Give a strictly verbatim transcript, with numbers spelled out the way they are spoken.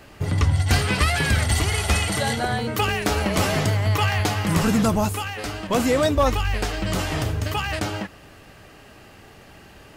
Boss boss ఏమైంది boss?